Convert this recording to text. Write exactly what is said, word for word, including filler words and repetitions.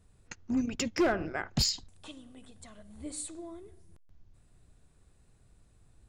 We meet again, Max. Can you make it out of this one?